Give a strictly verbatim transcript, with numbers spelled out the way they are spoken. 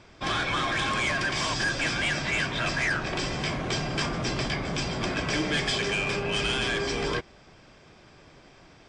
Five miles, so we got them hawkers getting intense up here. New Mexico on I four.